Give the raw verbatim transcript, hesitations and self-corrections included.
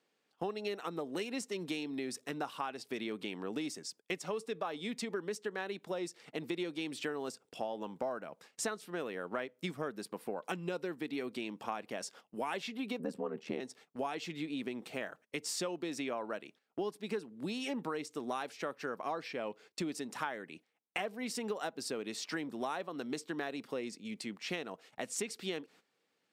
honing in on the latest in game news and the hottest video game releases. It's hosted by YouTuber Mister Matty Plays and video games journalist Paul Lombardo. Sounds familiar, right? You've heard this before. Another video game podcast. Why should you give this one a chance? Why should you even care? It's so busy already. Well, it's because we embrace the live structure of our show to its entirety. Every single episode is streamed live on the Mister Matty Plays YouTube channel at six p m